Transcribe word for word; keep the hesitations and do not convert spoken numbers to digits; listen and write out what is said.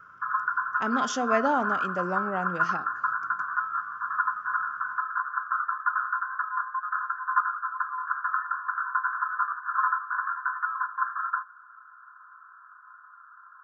I'm not sure whether or not in the long run will help.